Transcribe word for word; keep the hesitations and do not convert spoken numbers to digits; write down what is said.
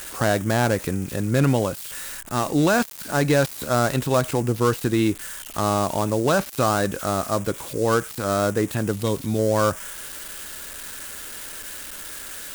pragmatic and, and minimalist. Uh, less, I guess, uh, intellectual diversity uh, on the left side uh, of the court. Uh, they tend to vote more